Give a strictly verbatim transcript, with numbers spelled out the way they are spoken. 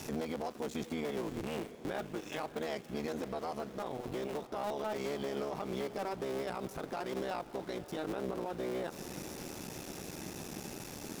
छीनने की बहुत कोशिश की गई होगी। मैं अपने एक्सपीरियंस से बता सकता हूँ कि इनको कहा होगा ये ले लो, हम ये करा देंगे, हम सरकारी में आपको कहीं चेयरमैन बनवा देंगे,